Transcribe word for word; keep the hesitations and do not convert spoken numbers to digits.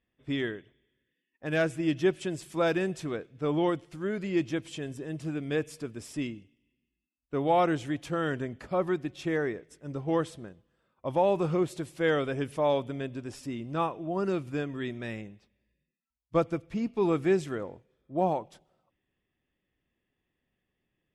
appeared. And as the Egyptians fled into it, the Lord threw the Egyptians into the midst of the sea. The waters returned and covered the chariots and the horsemen of all the host of Pharaoh that had followed them into the sea. Not one of them remained. But the people of Israel walked